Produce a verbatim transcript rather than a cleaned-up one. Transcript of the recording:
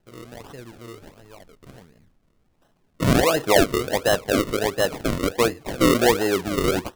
Like that, like that, like that, like that,